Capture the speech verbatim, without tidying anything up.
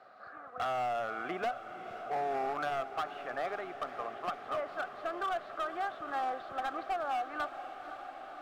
Uh, lila o una faixa negra i pantalons blancs, no? Sí, són, són dues colles, una és la camisa de la lila